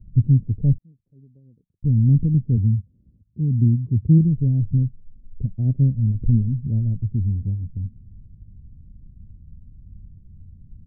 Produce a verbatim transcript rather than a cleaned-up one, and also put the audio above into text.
But since the question is capable of experimental decision, it would be gratuitous rashness to offer an opinion while that decision is lacking.